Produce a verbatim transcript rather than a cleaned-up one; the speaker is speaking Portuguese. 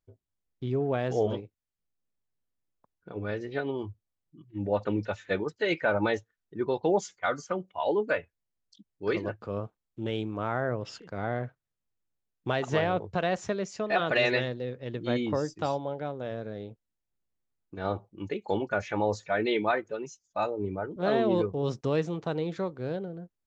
E o Bom, Wesley. o Wesley já não, não bota muita fé. Gostei, cara, mas ele colocou o Oscar do São Paulo, velho. Que coisa. Colocou Neymar, Oscar. Ah, Mas é mano, é pré-selecionados, né? né? Ele, ele vai Isso, cortar isso. uma galera aí. Não, não tem como, cara, chamar Oscar e Neymar, então nem se fala. Neymar não tá no É, o- nível. os dois não tá nem jogando, né?